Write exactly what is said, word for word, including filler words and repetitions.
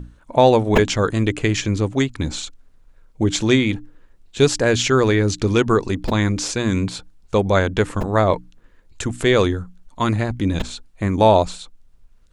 all of which are indications of weakness, which lead, just as surely as deliberately planned sins, though by a different route, to failure, unhappiness, and loss.